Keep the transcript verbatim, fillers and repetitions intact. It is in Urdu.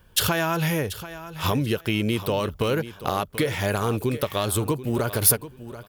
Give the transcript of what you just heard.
خیال ہے ہم یقینی طور پر آپ کے حیران کن تقاضوں کو پورا کر سکتے ہیں۔